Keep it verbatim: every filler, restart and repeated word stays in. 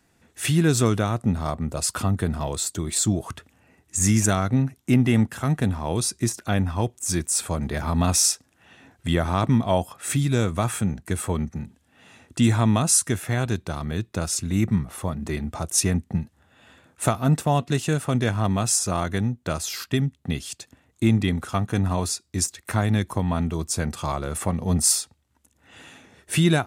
Viele Soldaten haben das Krankenhaus durchsucht. Sie sagen, in dem Krankenhaus ist ein Hauptsitz von der Hamas. Wir haben auch viele Waffen gefunden. Die Hamas gefährdet damit das Leben von den Patienten. Verantwortliche von der Hamas sagen, das stimmt nicht. In dem Krankenhaus ist keine Kommandozentrale von uns. Viele